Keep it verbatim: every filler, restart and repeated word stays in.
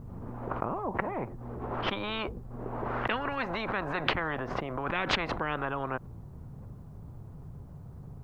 Oh, okay. Key. Illinois' defense did carry this team, but without Chase Brown, that Illinois